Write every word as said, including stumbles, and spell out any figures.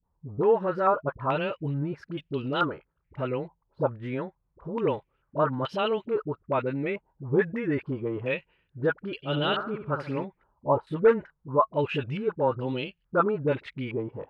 दो हज़ार अठारह उन्नीस की तुलना में फलों, सब्जियों, फूलों और मसालों के उत्पादन में वृद्धि देखी गई है, जबकि अनाज की फसलों और सुगंध व औषधीय पौधों में कमी दर्ज की गई है।